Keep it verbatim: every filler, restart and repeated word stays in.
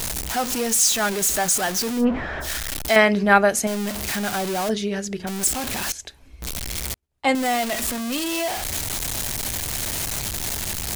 healthiest, strongest, best lives with me. And now that same kind of ideology has become this podcast. And then for me,